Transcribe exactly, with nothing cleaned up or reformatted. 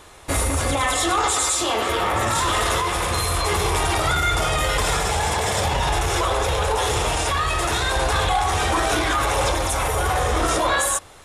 National champion.